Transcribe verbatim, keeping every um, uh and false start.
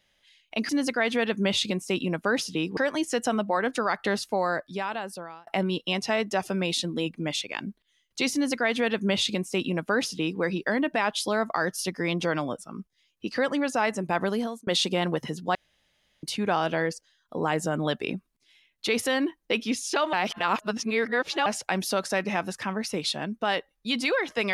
And Kristen is a graduate of Michigan State University, who currently sits on the board of directors for Yad Azara and the Anti-Defamation League Michigan. Jason is a graduate of Michigan State University, where he earned a Bachelor of Arts degree in journalism. He currently resides in Beverly Hills, Michigan, with his wife and two daughters, Eliza and Libby. Jason, thank you so much. I'm so excited to have this conversation, but you do our thing